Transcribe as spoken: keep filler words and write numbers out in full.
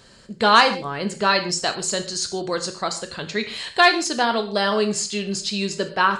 guidelines, guidance that was sent to school boards across the country, guidance about allowing students to use the bathroom